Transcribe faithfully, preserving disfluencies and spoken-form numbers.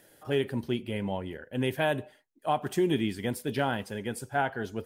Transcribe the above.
played a complete game all year. And they've had opportunities against the Giants and against the Packers with